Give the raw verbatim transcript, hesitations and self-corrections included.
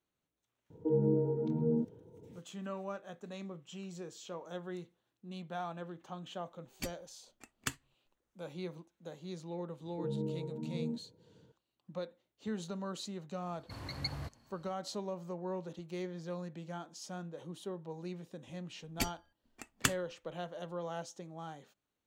But you know what? At the name of Jesus shall every knee bow and every tongue shall confess that he, have, that he is Lord of lords and King of kings. But here's the mercy of God. For God so loved the world that he gave his only begotten Son, that whosoever believeth in him should not perish, but have everlasting life.